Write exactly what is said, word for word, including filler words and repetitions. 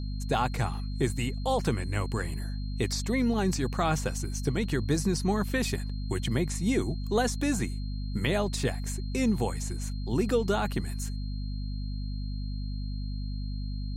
dot com is the ultimate no-brainer. It streamlines your processes to make your business more efficient, which makes you less busy. Mail checks, invoices, legal documents.